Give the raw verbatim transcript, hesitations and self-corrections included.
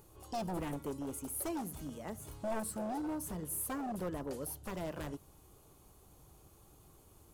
Y durante dieciséis días nos unimos alzando la voz para erradicar